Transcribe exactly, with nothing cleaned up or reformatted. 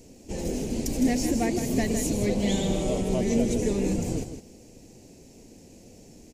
Наши собаки стали сегодня миллионами.